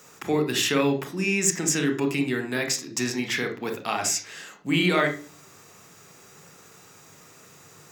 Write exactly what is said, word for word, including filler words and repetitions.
support the show, please consider booking your next Disney trip with us. We are